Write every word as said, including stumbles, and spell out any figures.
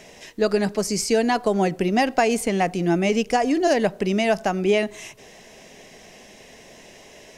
lo que nos posiciona como el primer país en Latinoamérica y uno de los primeros también